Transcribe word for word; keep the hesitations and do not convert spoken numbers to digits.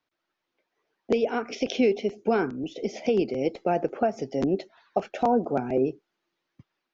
The executive branch is headed by the President of Tigray.